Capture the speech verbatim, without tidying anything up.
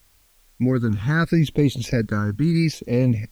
More than half of these patients had diabetes and